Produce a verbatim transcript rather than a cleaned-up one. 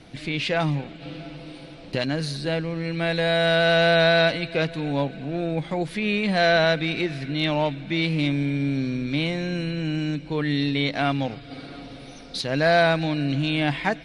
في شهر تنزل الملائكة والروح فيها بإذن ربهم من كل أمر سلام هي حتى